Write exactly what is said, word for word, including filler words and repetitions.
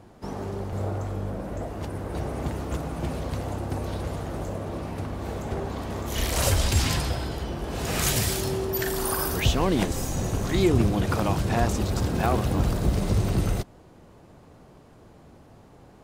Rashanians really want to cut off passage to the Battlefront.